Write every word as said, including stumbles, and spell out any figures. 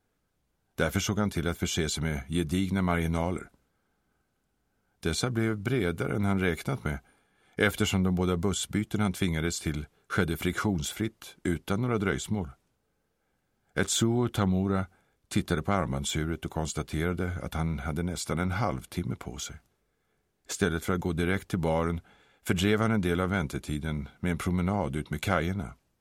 Därför såg han till att förse sig med gedigna marginaler. Dessa blev bredare än han räknat med, eftersom de båda bussbyten han tvingades till skedde friktionsfritt utan några dröjsmål. Etsuo Tamura tittade på armbandsuret och konstaterade att han hade nästan en halvtimme på sig. Istället för att gå direkt till baren fördrev han en del av väntetiden med en promenad ut med kajerna.